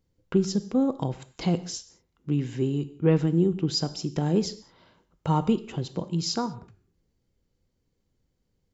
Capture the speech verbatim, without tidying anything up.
principle of tax revenue to subsidize public transport is sound.